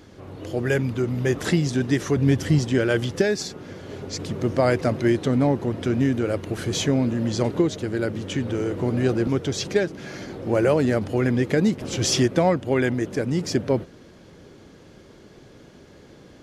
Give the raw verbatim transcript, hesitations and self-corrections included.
Problème de maîtrise, de défaut de maîtrise dû à la vitesse, ce qui peut paraître un peu étonnant compte tenu de la profession du mis en cause qui avait l'habitude de conduire des motocyclettes. Ou alors il y a un problème mécanique. Ceci étant, le problème mécanique, c'est pas